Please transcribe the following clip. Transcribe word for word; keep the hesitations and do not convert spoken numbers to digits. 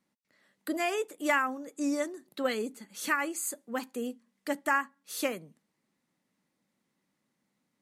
Gwneud iawn un dweud llais wedi gyda llyn.